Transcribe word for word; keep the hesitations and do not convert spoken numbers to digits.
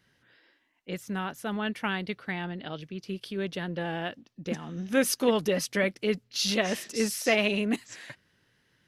It's not someone trying to cram an L G B T Q agenda down the school district. It just is saying